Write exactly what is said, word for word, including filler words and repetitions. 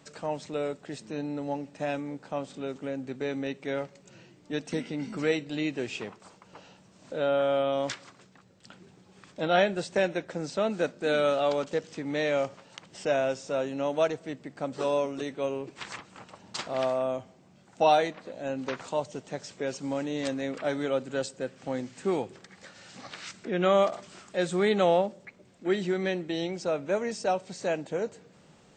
Councillor Christine Wong Tam, Councillor Glenn DeBaymaker, you're taking great leadership. Uh, and I understand the concern that uh, our deputy mayor says, uh, you know, what if it becomes all legal uh, fight and it costs the taxpayers money, and I will address that point too. You know, as we know, we human beings are very self-centered,